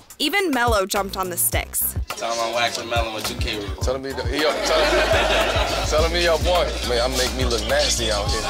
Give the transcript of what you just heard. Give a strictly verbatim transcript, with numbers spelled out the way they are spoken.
Even Mello jumped on the sticks. Tell him I'm waxing Mello with two K. Tell him he, yo, tell him, tell him he up one. Man, I make me look nasty out here.